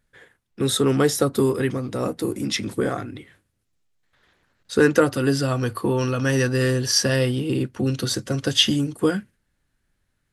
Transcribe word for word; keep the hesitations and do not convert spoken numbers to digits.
Non sono mai stato rimandato in cinque anni. Sono entrato all'esame con la media del sei virgola settantacinque